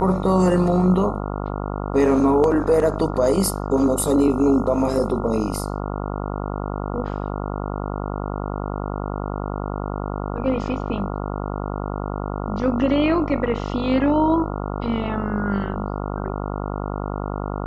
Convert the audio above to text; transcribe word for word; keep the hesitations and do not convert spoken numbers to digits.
por todo el mundo, pero no volver a tu país o no salir nunca más de tu país. Uf, qué difícil. Yo creo que prefiero... Eh,